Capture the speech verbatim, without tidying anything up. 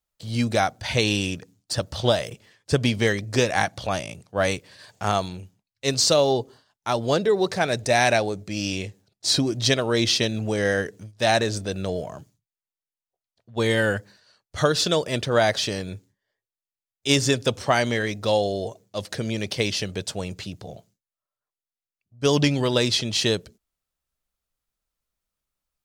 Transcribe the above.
you got paid to play, to be very good at playing, right? Um, and so I wonder what kind of dad I would be to a generation where that is the norm, where personal interaction isn't the primary goal of communication between people. Building relationship